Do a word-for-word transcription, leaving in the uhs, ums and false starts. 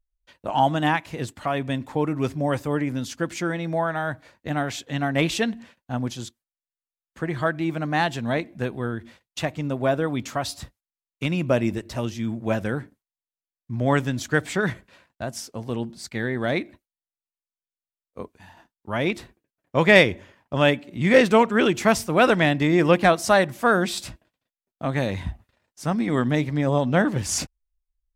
The almanac has probably been quoted with more authority than Scripture anymore in our in our in our nation, um, which is pretty hard to even imagine, right? That we're checking the weather. We trust anybody that tells you weather more than Scripture. That's a little scary, right? Oh, right? Okay. I'm like, you guys don't really trust the weatherman, do you? Look outside first. Okay. Some of you are making me a little nervous.